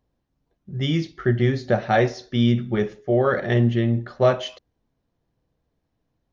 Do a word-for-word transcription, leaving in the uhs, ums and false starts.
These produced a high speed with four engine clutch.